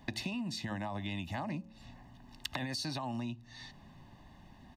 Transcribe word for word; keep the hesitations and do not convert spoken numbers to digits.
teens here in Allegheny County. And this is only